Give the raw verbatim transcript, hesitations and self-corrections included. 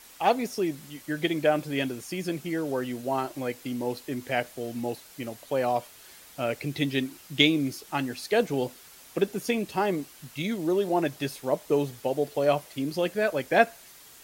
obviously you're getting down to the end of the season here where you want like the most impactful, most, you know, playoff uh, contingent games on your schedule. But at the same time, do you really want to disrupt those bubble playoff teams like that? Like that,